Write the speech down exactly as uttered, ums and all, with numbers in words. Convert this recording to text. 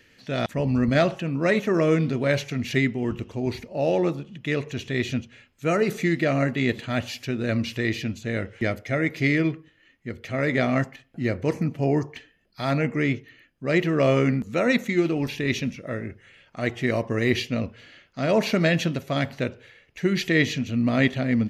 Uh, from Ramelton right around the western seaboard, the coast, all of the Gaelta stations, very few Gardaí attached to them stations there. You have Carrickeel, you have Carrigart, you have Buttonport, Annagry, right around. Very few of those stations are actually operational. I also mentioned the fact that two stations in my time